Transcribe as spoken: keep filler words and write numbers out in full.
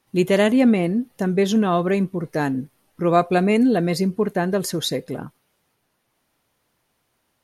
Literàriament també és una obra important, probablement la més important del seu segle.